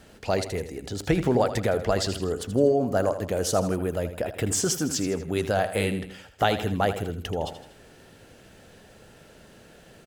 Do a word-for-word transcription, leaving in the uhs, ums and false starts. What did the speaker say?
place to have the interest. People like to go places where it's warm. They like to go somewhere where they get consistency of weather and they can make it into a